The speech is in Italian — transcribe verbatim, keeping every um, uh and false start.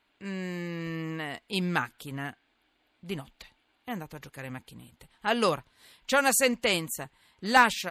mm, in macchina di notte. È andato a giocare in macchinetta. Allora, c'è una sentenza, lascia